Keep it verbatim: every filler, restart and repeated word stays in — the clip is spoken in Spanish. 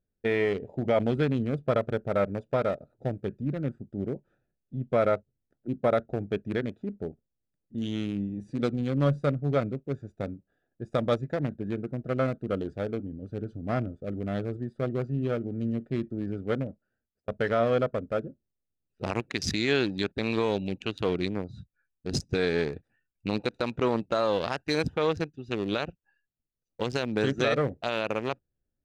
Eh, jugamos de niños para prepararnos para competir en el futuro y para, y para competir en equipo. Y si los niños no están jugando, pues están, están básicamente yendo contra la naturaleza de los mismos seres humanos. ¿Alguna vez has visto algo así? ¿Algún niño que tú dices, bueno, está pegado de la pantalla? Claro que sí, eh, yo tengo muchos sobrinos. Este, nunca te han preguntado, ah, ¿tienes juegos en tu celular? O sea, en Sí, vez de claro. agarrar la